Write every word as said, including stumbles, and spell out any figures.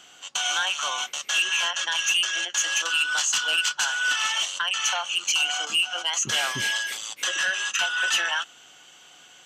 Michael, you have nineteen minutes until you must wake up. I'm talking to you, Felipe Mastel. The current temperature out